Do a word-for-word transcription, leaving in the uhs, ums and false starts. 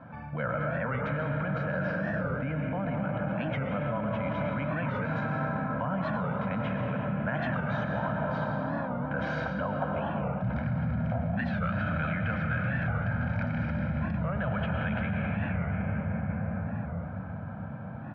where a fairy tale princess, the embodiment of ancient mythology's three graces, vies for attention with magical swans, the Snow Queen. This sounds familiar, doesn't it? I know what you're thinking.